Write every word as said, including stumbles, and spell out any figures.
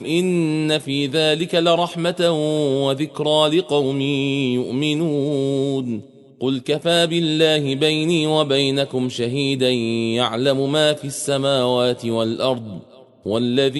إن في ذلك لرحمة وذكرى لقوم يؤمنون قل كفى بالله بيني وبينكم شهيدا يعلم ما في السماوات والأرض والذي